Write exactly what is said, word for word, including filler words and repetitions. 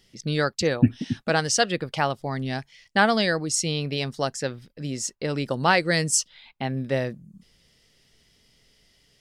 New York too. But on the subject of California, not only are we seeing the influx of these illegal migrants and the